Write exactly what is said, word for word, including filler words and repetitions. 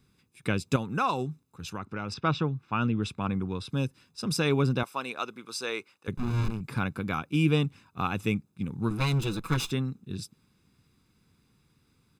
If you guys don't know, Chris Rock put out a special, finally responding to Will Smith. Some say it wasn't that funny. Other people say that kind of got even. Uh, I think, you know, revenge as a Christian is